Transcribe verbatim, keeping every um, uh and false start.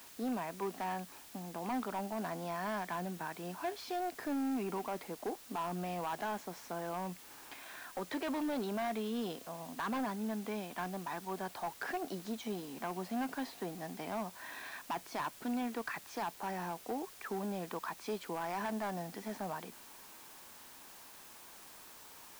이 말보단 음, 너만 그런 건 아니야 라는 말이 훨씬 큰 위로가 되고 마음에 와닿았었어요. 어떻게 보면 이 말이 어, 나만 아니면 돼 라는 말보다 더 큰 이기주의라고 생각할 수도 있는데요. 마치 아픈 일도 같이 아파야 하고 좋은 일도 같이 좋아야 한다는 뜻에서 말이죠.